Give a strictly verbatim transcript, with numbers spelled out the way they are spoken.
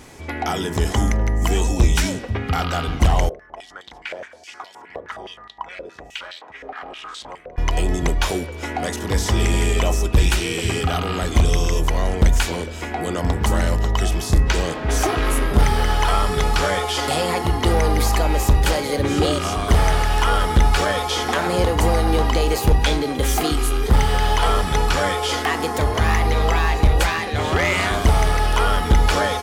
I live in Whoville, who are you? I got a dog. Ain't in the coke, Max put that sled off with they head. I don't like love, I don't like fun. When I'm around, Christmas is done. I'm the Grinch. Hey, how you doing? You scum, it's a pleasure to meet. I'm the Grinch. I'm here to ruin your day, this will end in defeat. I'm the Grinch. I get the